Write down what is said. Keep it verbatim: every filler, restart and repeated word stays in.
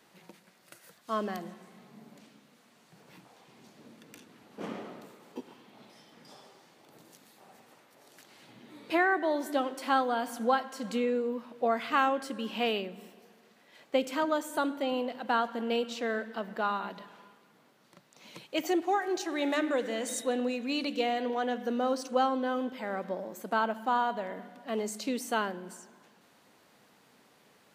Amen. Parables don't tell us what to do or how to behave. They tell us something about the nature of God. It's important to remember this when we read again one of the most well-known parables about a father and his two sons.